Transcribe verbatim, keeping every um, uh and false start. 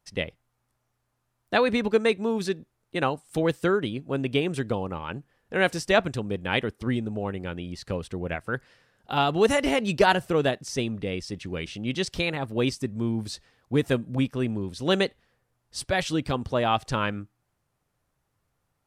today. That way people can make moves at, you know, four thirty when the games are going on. They don't have to stay up until midnight or three in the morning on the East Coast or whatever. Uh, but with head-to-head, you got to throw that same-day situation. You just can't have wasted moves with a weekly moves limit, especially come playoff time.